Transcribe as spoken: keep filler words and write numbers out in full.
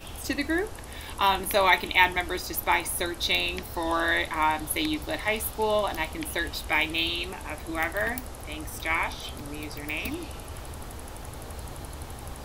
to the group. Um, so I can add members just by searching for, um, say, Euclid High School, and I can search by name of whoever. Thanks, Josh. Let me use your name.